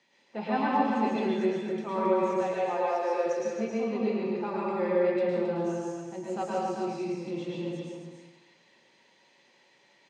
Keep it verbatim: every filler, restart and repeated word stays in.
The Hamilton Sisters Victorian State Life Service for people living with co-occurring mental illness and substance use conditions.